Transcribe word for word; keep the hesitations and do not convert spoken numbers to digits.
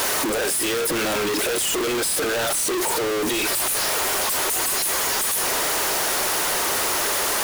وضعیت مملکت شده مثل رقص کردی.